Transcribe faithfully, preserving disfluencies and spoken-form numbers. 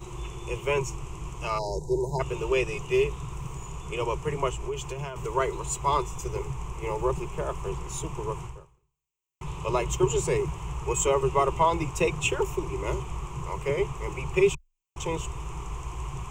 events uh, didn't happen the way they did, you know, but pretty much wish to have the right response to them, you know, roughly paraphrasing, super roughly paraphrasing. But like Scripture say, whatsoever is brought upon thee, take cheerfully, man, okay, and be patient, change